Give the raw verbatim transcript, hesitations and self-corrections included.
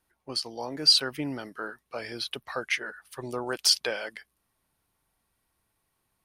was the longest-serving member by his departure from the Riksdag.